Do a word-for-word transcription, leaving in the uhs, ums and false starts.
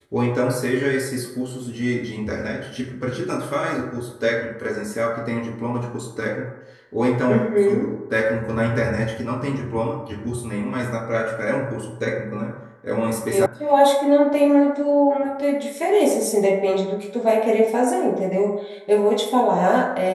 Ou então seja esses cursos de, de internet, tipo, para ti tanto faz o curso técnico presencial que tem um diploma de curso técnico, ou então um Uhum. curso técnico na internet que não tem diploma de curso nenhum, mas na prática é um curso técnico, né? É uma Eu, especialização. eu acho que não tem muito, muita diferença, assim, depende do que tu vai querer fazer, entendeu? Eu vou te falar.